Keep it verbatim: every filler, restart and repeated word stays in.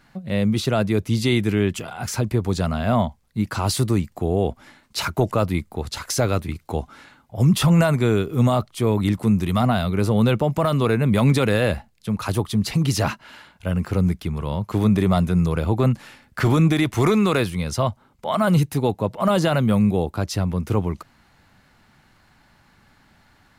엠비씨 라디오 디제이들을 쫙 살펴보잖아요. 이 가수도 있고 작곡가도 있고 작사가도 있고 엄청난 그 음악 쪽 일꾼들이 많아요. 그래서 오늘 뻔뻔한 노래는 명절에 좀 가족 좀 챙기자라는 그런 느낌으로 그분들이 만든 노래 혹은 그분들이 부른 노래 중에서 뻔한 히트곡과 뻔하지 않은 명곡 같이 한번 들어볼까요?